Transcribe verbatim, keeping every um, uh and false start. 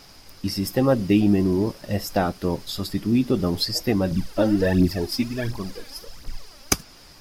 Il sistema dei menu è stato sostituito da un sistema di pannelli sensibile al contesto.